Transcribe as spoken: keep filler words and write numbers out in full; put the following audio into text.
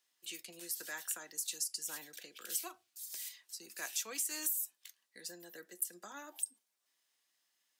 You can use the back side as just designer paper as well. So you've got choices. Here's another bits and bobs.